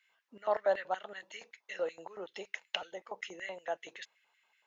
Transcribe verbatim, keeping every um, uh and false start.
Nor bere barnetik edo ingurutik taldeko kideengatik.